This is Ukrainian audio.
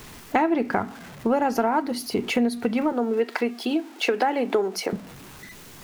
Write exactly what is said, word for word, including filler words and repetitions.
Евріка – вираз радості чи несподіваному відкритті, чи вдалій думці.